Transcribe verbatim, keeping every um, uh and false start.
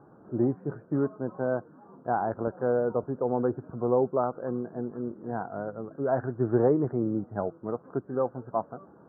een briefje gestuurd met uh, ja, eigenlijk uh, dat u het allemaal een beetje op zijn beloop laat en, en, en ja, uh, u eigenlijk de vereniging niet helpt. Maar dat schudt u wel van zich af, hè?